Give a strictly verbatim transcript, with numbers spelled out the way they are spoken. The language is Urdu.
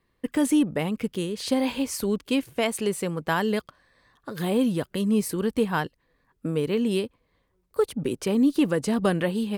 مرکزی بینک کے شرح سود کے فیصلے سے متعلق غیر یقینی صورتحال میرے لیے کچھ بے چینی کی وجہ بن رہی ہے۔